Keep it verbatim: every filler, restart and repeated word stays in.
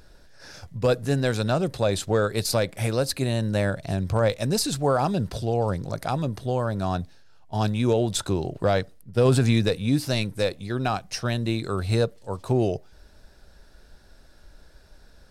But then there's another place where it's like, hey, let's get in there and pray. And this is where I'm imploring, like I'm imploring on, on you old school, right? Those of you that you think that you're not trendy or hip or cool.